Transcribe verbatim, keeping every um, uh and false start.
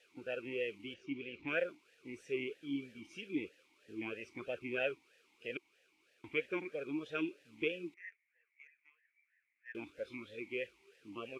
Contarvi è visibilizzare ese invisible de una discapacidad que no afecta, recordemos, a un veinte de las personas, así que vamos